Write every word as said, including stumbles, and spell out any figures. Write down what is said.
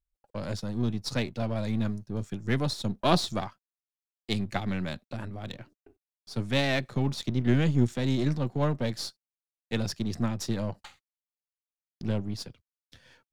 Og altså, ud af de tre, der var der en af dem, det var Phil Rivers, som også var en gammel mand, da han var der. Så hvad er Colts? Skal de blive med at hive fat i ældre quarterbacks, eller skal de snart til at lave reset?